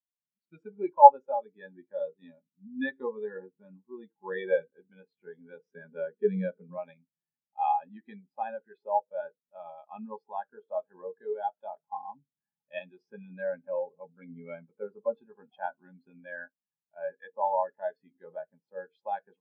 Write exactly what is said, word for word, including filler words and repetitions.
specifically call this out again because, you know, Nick over there has been really great at administering this and uh, getting it up and running. Uh, you can sign up yourself at uh, unreal slackers dot heroku app dot com and just send in there and he'll, he'll bring you in. But there's a bunch of different chat rooms in there. Uh, it's all archived, so you can go back and search. Slack is